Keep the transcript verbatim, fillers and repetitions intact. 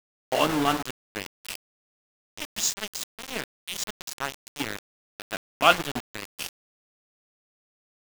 on London Bridge. It's clear, this is this idea that London Bridge